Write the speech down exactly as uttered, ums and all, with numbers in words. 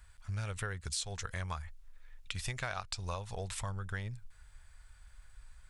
I'm not a very good soldier, am I? Do you think I ought to love old Farmer Green?"